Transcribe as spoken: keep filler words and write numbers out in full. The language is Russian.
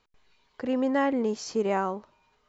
криминальный сериал